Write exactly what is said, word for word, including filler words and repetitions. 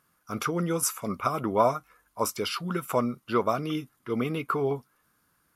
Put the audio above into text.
Antonius von Padua aus der Schule von Giovanni Domenico